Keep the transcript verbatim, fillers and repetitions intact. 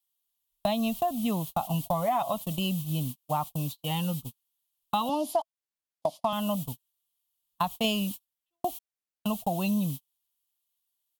Banyifa bio fa nkore a oto de bien wa kwenhia no do. Fa wonsa okwan no do. Afei no ko wenyim.